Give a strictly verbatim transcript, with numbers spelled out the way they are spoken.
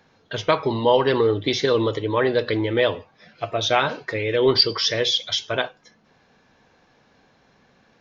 Es va commoure amb la notícia del matrimoni de Canyamel, a pesar que era un succés esperat.